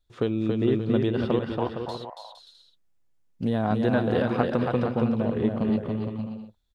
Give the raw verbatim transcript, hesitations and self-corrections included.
في البيت ما بيدخلوش خالص. يعني عندنا ال- حتى ممكن نكون إيه، يكون